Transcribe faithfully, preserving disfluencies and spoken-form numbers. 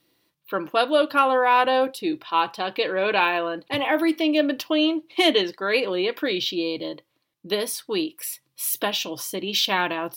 From Pueblo, Colorado to Pawtucket, Rhode Island, and everything in between, it is greatly appreciated. This week's special city shoutouts